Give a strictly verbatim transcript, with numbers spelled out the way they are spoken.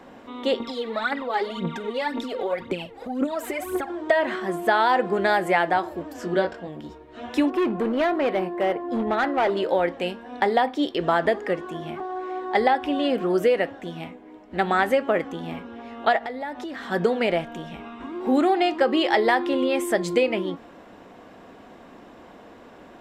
कि ईमान वाली दुनिया की औरतें हूरों से सत्तर हजार गुना ज्यादा खूबसूरत होंगी, क्योंकि दुनिया में रहकर ईमान वाली औरतें अल्लाह की इबादत करती हैं, अल्लाह के लिए रोज़े रखती हैं, नमाजें पढ़ती हैं और अल्लाह की हदों में रहती हैं। हूरों ने कभी अल्लाह के लिए सजदे नहीं